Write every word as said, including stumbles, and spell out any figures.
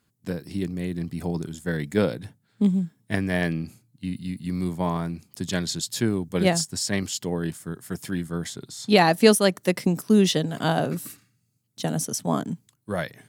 that he had made, and behold, it was very good. Mm-hmm. And then you, you you move on to Genesis two, but yeah. it's the same story for, for three verses. Yeah, it feels like the conclusion of Genesis one. Right.